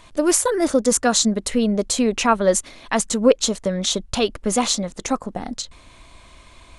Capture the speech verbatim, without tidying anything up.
There was some little discussion between the two travellers as to which of them should take possession of the truckle bed.